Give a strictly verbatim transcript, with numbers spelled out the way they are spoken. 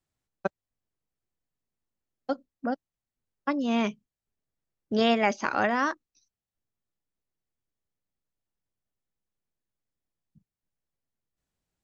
bớt bớt có nha, nghe là sợ đó.